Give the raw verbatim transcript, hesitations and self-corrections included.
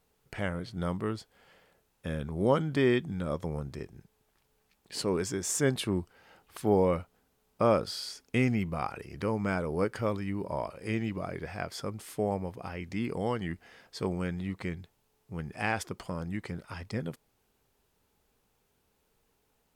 parents' numbers, and one did and the other one didn't. So it's essential for us, anybody, don't matter what color you are, anybody, to have some form of I D on you, so when you can, when asked upon, you can identify